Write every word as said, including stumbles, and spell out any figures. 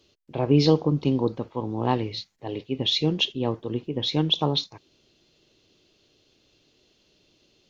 Revisa el contingut de formularis de liquidacions i autoliquidacions de les taxes.